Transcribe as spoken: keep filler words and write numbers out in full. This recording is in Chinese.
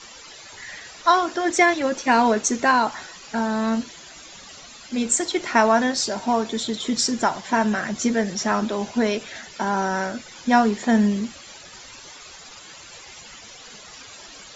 哦，豆浆油条我知道，嗯，每次去台湾的时候，就是去吃早饭嘛，基本上都会呃要一份